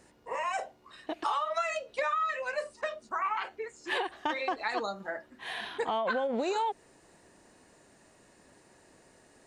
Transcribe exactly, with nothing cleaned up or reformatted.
Oh my God, what a surprise. She's great. I love her. uh, well, we all